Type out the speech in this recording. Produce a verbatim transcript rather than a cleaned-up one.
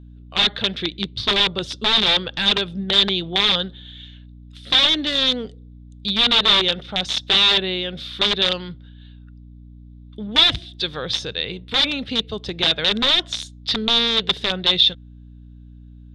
our country, e pluribus unum, out of many one, finding unity and prosperity and freedom with diversity, bringing people together. And that's, to me, the foundation.